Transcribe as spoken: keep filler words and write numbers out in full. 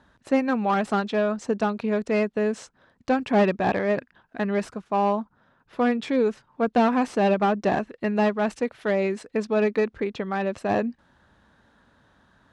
"Say no more, Sancho," said Don Quixote at this. "Don't try to better it, and risk a fall. For in truth, what thou hast said about death in thy rustic phrase is what a good preacher might have said."